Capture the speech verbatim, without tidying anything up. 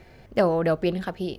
เดี๋ยวเดี๋ยวปิ้นค่ะพี่